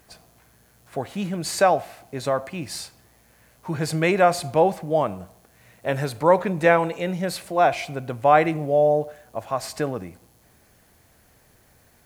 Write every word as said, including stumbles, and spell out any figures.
For he himself is our peace, who has made us both one, and has broken down in his flesh the dividing wall of hostility.